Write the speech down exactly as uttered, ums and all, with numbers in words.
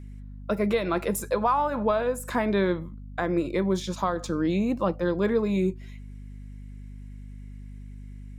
like, again, like, it's, while it was kind of, I mean, it was just hard to read, like, they're literally